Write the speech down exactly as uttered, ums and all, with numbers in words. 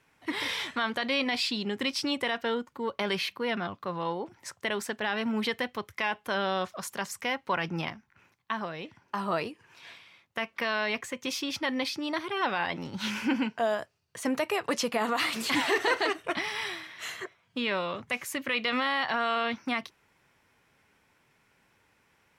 Mám tady naší nutriční terapeutku Elišku Jemelkovou, s kterou se právě můžete potkat v ostravské poradně. Ahoj. Ahoj. Tak jak se těšíš na dnešní nahrávání? Uh, jsem také v očekávání. Jo, tak si projdeme uh, nějaký